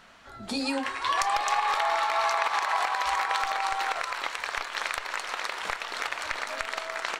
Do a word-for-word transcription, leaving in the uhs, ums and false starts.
Guillaume.